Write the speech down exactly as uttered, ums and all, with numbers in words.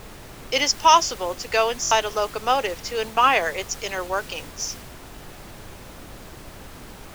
It is possible to go inside a locomotive to admire its inner workings.